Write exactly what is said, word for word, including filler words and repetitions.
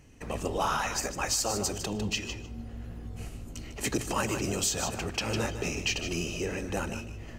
Of the lies that my sons have told you. If you could find it in yourself to return that page to me here in Dunny,